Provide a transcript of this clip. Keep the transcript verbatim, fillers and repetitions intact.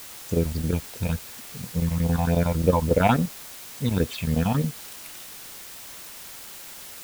To jest zbyt dobre. I lecimy.